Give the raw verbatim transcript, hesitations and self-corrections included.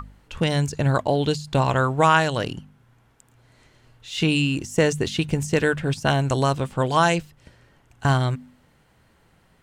twins and her oldest daughter, Riley. She says that she considered her son the love of her life. Um,